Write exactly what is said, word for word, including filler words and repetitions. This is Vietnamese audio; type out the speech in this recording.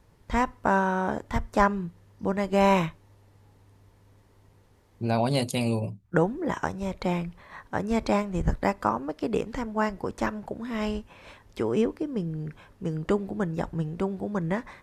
tháp uh, tháp Chăm, Bonaga. Là ở Nha Trang luôn. Đúng là ở Nha Trang. Ở Nha Trang thì thật ra có mấy cái điểm tham quan của Chăm cũng hay. Chủ yếu cái miền miền Trung của mình, dọc miền Trung của mình á,